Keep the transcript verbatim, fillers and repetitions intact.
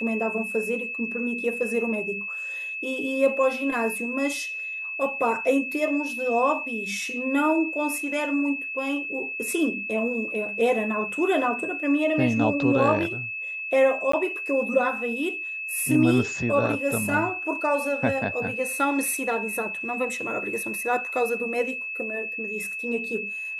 recomendavam fazer e que me permitia fazer o médico. E ia para o ginásio, mas opa, em termos de hobbies, não considero muito bem. O... Sim, é um, é- era na altura, na altura para mim era Sim, na mesmo um altura hobby, era. era hobby porque eu adorava ir, E uma necessidade também. semi-obrigação por causa da obrigação, necessidade, exato, não vamos chamar obrigação, necessidade por causa do médico que me, que me disse que tinha que ir.